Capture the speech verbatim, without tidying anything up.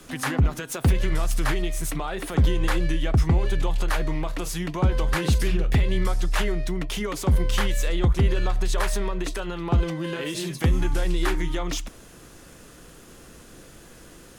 Rap nach der Zerfickung hast du wenigstens mal Vergehene Inde. Ja, promote doch dein Album, mach das überall, doch nicht Binde. Pennymarkt okay und du ein Kiosk auf dem Kiez. Ey, auch Leder lacht dich aus, wenn man dich dann einmal im Real Life sieht. Ich entwende deine Ehre, ja und sp